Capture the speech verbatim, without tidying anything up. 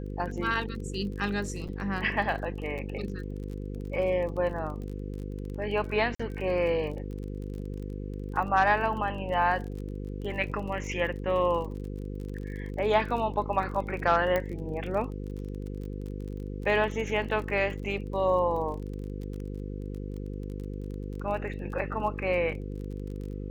Así. Ah, algo así, algo así, ajá. Ok, ok. Eh, bueno, pues yo pienso que amar a la humanidad tiene como cierto... Ella es como un poco más complicado de definirlo, pero sí siento que es tipo... ¿Cómo te explico? Es como que